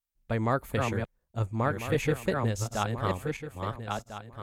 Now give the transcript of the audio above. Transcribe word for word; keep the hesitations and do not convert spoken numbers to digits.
by Mark Fisher of mark fisher fitness dot com.